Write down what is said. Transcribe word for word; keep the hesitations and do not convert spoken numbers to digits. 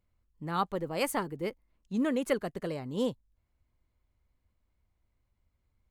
நாப்பது வயசாகுது, இன்னும் நீச்சல் கத்துக்கலையா நீ?